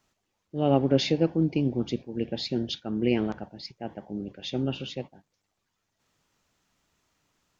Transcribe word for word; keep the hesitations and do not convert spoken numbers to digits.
L'elaboració de continguts i publicacions que amplien la capacitat de comunicació amb la societat.